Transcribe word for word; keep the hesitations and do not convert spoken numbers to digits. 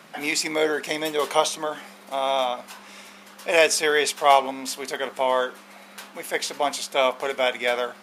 The U C motor came into a customer. Uh, it had serious problems. We took it apart. We fixed a bunch of stuff, put it back together.